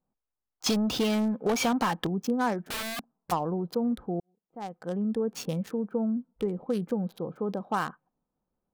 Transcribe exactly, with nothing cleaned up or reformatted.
今天我想把读经二中保禄宗徒在格林多前书中对会众所说的话